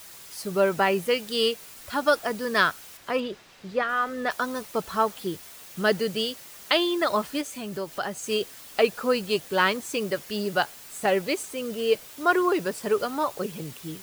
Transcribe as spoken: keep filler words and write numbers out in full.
ꯁꯨꯄꯔꯚꯥꯏꯖꯔꯒꯤ ꯊꯕꯛ ꯑꯗꯨꯅ ꯑꯩ ꯌꯥꯝꯅ ꯑꯉꯛꯄ ꯐꯥꯎꯈꯤ ꯃꯗꯨꯗꯤ ꯑꯩꯅ ꯑꯣꯐꯤꯁ ꯁꯦꯡꯗꯣꯛꯄ ꯑꯁꯤ ꯑꯩꯈꯣꯏꯒꯤ ꯀ꯭ꯂꯥꯏꯟꯠꯁꯤꯡꯗ ꯄꯤꯕ ꯁꯔꯕꯤꯁꯁꯤꯡꯒꯤ ꯃꯔꯨꯑꯣꯏꯕ ꯁꯔꯨꯛ ꯑꯃ ꯑꯣꯏꯍꯟꯈꯤ꯫